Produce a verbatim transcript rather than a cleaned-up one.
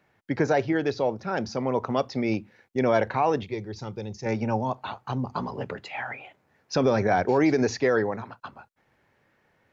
Because I hear this all the time. Someone will come up to me, you know, at a college gig or something and say, you know what, I'm, I'm a libertarian, something like that. Or even the scary one, I'm a, I'm a,